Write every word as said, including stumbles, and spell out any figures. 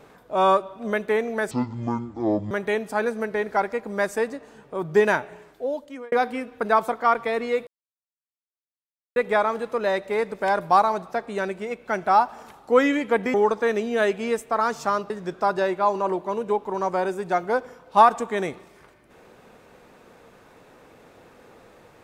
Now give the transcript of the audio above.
Maintain maintain silence maintain करके एक message देना है। वो की होएगा कि पंजाब सरकार कह रही है ग्यारह बजे तो लैके दोपहर बारह बजे तक यानी कि एक घंटा कोई भी गड्डी रोड ते नहीं आएगी। इस तरह शांति दिता जाएगा उन्होंने लोगों को जो कोरोना वायरस की जंग हार चुके हैं।